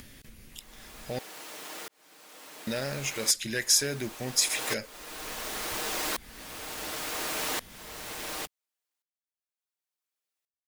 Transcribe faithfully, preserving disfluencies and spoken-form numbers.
Lorsqu'il accède au pontificat.